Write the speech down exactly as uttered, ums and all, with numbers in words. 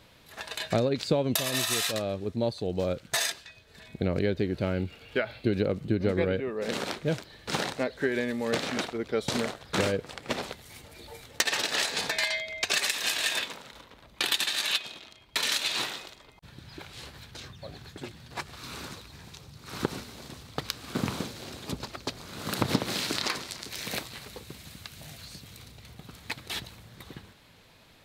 I like solving problems with uh, with muscle, but you know, you gotta take your time. Yeah. Do a job. Do a job right. Do it right. Yeah. Not create any more issues for the customer. Right. One, two.